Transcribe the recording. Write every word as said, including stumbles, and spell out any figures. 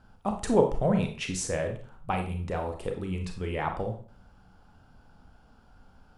Up to a point, she said, biting delicately into the apple.